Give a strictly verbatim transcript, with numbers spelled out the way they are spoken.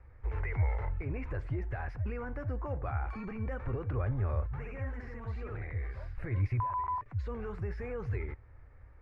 En estas fiestas, levanta tu copa y brinda por otro año de grandes emociones. Felicidades, son los deseos de...